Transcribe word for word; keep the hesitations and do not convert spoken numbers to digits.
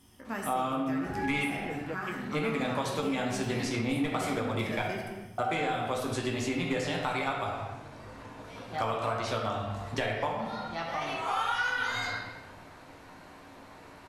Um, di, ini dengan kostum yang sejenis ini, ini pasti udah modifikasi. Tapi yang kostum sejenis ini biasanya tari apa? Ya. Kalau tradisional, jaipong? Jaipong.